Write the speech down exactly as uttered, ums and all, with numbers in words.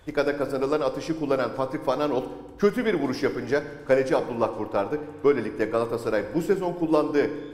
Dakikada kazanılan atışı kullanan Patrick Van Aanholt kötü bir vuruş yapınca kaleci Abdullah kurtardı. Böylelikle Galatasaray bu sezon kullandığı